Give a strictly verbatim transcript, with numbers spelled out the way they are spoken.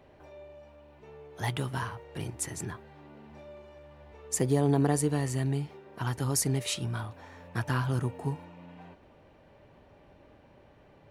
Ledová princezna. Seděl na mrazivé zemi, ale toho si nevšímal. Natáhl ruku